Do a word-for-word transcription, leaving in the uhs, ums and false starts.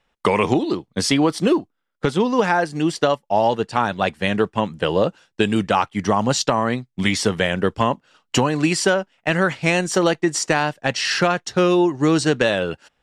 go to Hulu and see what's new. Because Hulu has new stuff all the time, like Vanderpump Villa, the new docudrama starring Lisa Vanderpump. Join Lisa and her hand-selected staff at Chateau Rosabelle